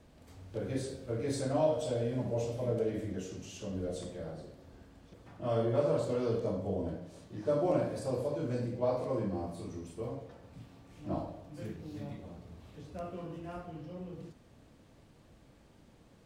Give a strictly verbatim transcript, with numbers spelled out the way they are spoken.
Perché, perché se no, cioè, io non posso fare verifiche su ci sono diversi casi. No, è arrivata la storia del tampone. Il tampone è stato fatto il ventiquattro di marzo, giusto? No. Sì, ventiquattro. È stato ordinato il giorno di